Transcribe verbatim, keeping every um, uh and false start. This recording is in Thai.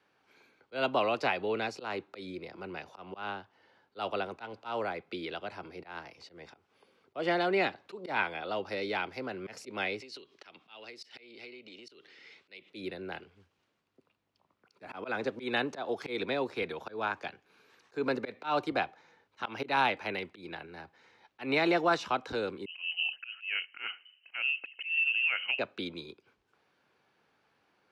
เวลาเราบอกเราจ่ายโบนัสรายปีเนี่ยมันหมายความว่าเรากำลังตั้งเป้ารายปีแล้วก็ทำให้ได้ใช่ไหมครับเพราะฉะนั้นแล้วเนี่ยทุกอย่างอ่ะเราพยายามให้มัน maximize ที่สุดทำเป้าให้ให้ให้ได้ดีที่สุดในปีนั้นๆแต่ถามว่าหลังจากปีนั้นจะโอเคหรือไม่โอเคเดี๋ยวค่อยว่ากันคือมันจะเป็นเป้าที่แบบทำให้ได้ภายในปีนั้นนะครับอันนี้เรียกว่า short term กับปีนี้